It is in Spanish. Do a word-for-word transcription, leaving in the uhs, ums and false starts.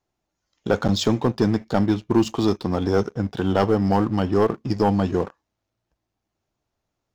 La canción contiene cambios bruscos de tonalidad entre la bemol mayor y do mayor.